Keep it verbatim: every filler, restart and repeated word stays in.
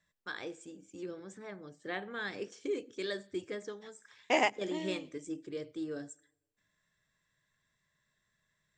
Mae, sí, sí, vamos a demostrar, mae, que, que las ticas somos inteligentes y creativas.